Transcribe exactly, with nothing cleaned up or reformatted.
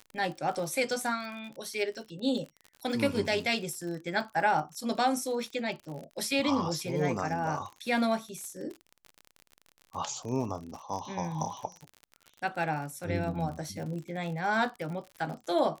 ないと、あと生徒さん教えるときにこの曲歌いたいですってなったら、その伴奏を弾けないと教えるにも教えれないから、ピアノは必須。あ、そうなんだ。はははは。だからそれはもう私は向いてないなって思ったのと、